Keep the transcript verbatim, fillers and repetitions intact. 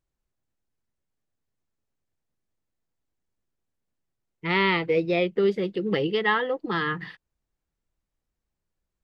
À, để vậy tôi sẽ chuẩn bị cái đó lúc mà